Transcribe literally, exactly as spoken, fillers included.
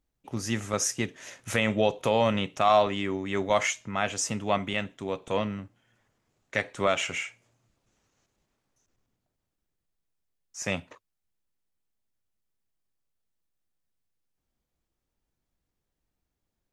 Inclusive a seguir vem o outono e tal, e eu, eu gosto mais assim do ambiente do outono. O que é que tu achas? Sim.